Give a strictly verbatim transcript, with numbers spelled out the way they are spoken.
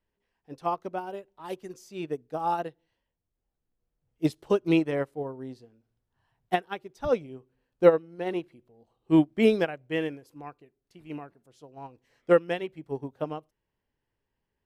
and talk about it, I can see that God is put me there for a reason. And I could tell you, there are many people who, being that I've been in this market, T V market for so long, there are many people who come up